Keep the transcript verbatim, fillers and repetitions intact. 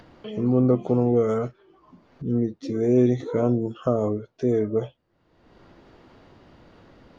imbunda ku ndwara ni mitiweli kandi ntawe uterwa